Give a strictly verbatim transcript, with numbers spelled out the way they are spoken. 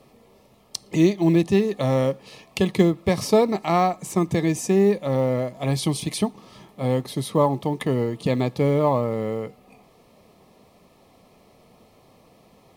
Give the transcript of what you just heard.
Et on était euh, quelques personnes à s'intéresser euh, à la science-fiction, euh, que ce soit en tant que, qu'amateur... Euh,